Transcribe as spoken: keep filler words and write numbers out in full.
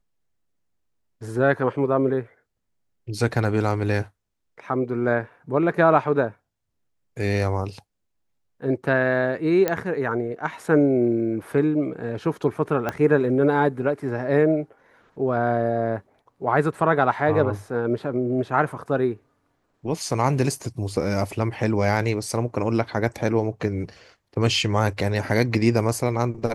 ازيك يا محمود عامل ايه؟ ازيك يا نبيل عامل ايه؟ الحمد لله. بقول لك ايه يا حودة. ايه يا معلم. انت ايه اخر يعني احسن فيلم آه، شفته الفترة الأخيرة؟ لان انا قاعد دلوقتي زهقان و... وعايز اتفرج على حاجة، اه بس آه، مش مش عارف اختار ايه. بص انا عندي لستة مس... افلام حلوة يعني، بس انا ممكن اقول لك حاجات حلوة ممكن تمشي معاك، يعني حاجات جديدة مثلا عندك.